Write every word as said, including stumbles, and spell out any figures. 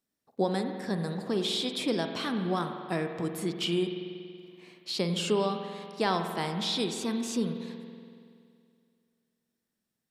我们可能会失去了盼望而不自知。神说，要凡事相信，